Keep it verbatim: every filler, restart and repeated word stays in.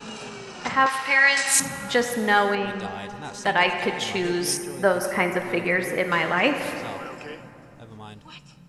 have parents, just knowing that I could choose those kinds of figures in my life. So, never mind.